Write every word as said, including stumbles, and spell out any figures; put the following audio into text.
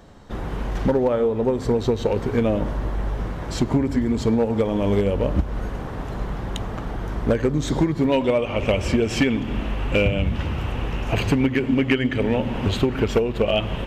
mar waayo labada sano soo socotay ina security inuu sano ogolana laga yaabaa laakiin duu security noo ogolada xataa siyaasiyiin afti ma gelin karno dastuurka sababtoo ah